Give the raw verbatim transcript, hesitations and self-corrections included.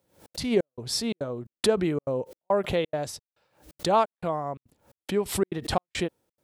T O C O W O R K S dot com. Feel free to talk shit